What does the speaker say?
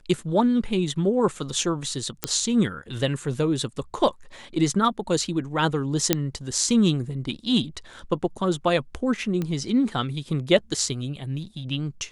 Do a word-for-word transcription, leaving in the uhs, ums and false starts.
If one pays more for the services of the singer than for those of the cook, it is not because he would rather listen to the singing than to eat, but because by apportioning his income he can get the singing and the eating too.